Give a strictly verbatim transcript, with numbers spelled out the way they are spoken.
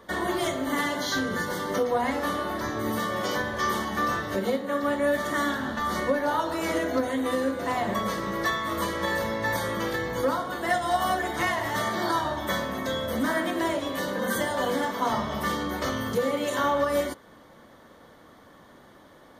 We didn't have shoes to wear, but in the winter time we'd all get a brand new pair. From the mill or the catalog, money made from selling a hog. Daddy always